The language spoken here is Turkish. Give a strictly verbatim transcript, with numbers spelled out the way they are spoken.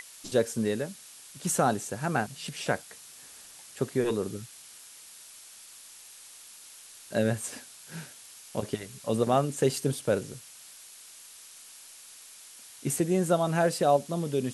yapacaksın diyelim. İki salise hemen şipşak. Çok iyi olurdu. Evet. Okey. O zaman seçtim süper hızı. İstediğin zaman her şey altına mı dönüşecek?